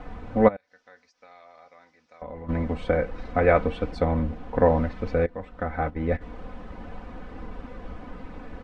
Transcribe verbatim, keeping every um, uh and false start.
Mulla ehkä kaikista rankinta on ollut niinku se ajatus, että se on kroonista, se ei koskaan häviä.